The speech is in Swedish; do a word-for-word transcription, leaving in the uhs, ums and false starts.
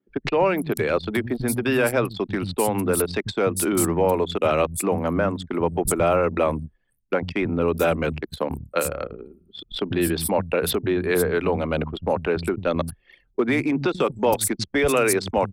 förklaring till det. Alltså det finns inte via hälsotillstånd eller sexuellt urval och sådär att långa män skulle vara populärare bland, bland kvinnor och därmed liksom, eh, så blir vi smartare, så blir eh, långa människor smartare i slutändan. Och det är inte så att basketspelare är smart,